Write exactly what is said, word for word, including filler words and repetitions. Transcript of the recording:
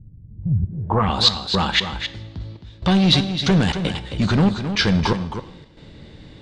Grass brush. By using trim ahead, you can also trim grass.